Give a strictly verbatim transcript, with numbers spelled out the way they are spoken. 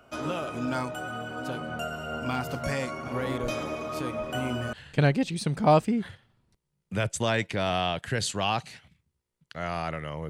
Look, you know, check Monster Pack, Raider, check. Can I get you some coffee? That's like uh, Chris Rock. Uh, I don't know.